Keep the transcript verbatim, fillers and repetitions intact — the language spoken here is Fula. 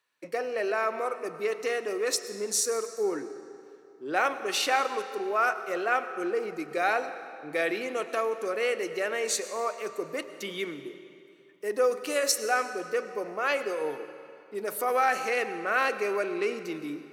galle laamorɗo biyeteeɗo Westminster Hall. Lamɗo Charles trois e lamɗo leydi Gal ngarino tawtoreede janayse o e ko betti yimɓe. E dow kees lamɗo debbo maayɗo o ina fawa heen naagewal leydi ndi.